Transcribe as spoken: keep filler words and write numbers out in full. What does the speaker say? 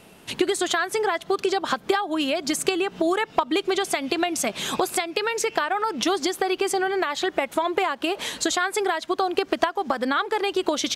क्योंकि सुशांत सिंह राजपूत की जब हत्या हुई है, जिसके लिए पूरे पब्लिक में जो सेंटिमेंट्स हैं, उस सेंटिमेंट्स के कारण और जो जिस तरीके से उन्होंने नेशनल प्लेटफॉर्म पे आके सुशांत सिंह राजपूत और उनके पिता को बदनाम करने की कोशिश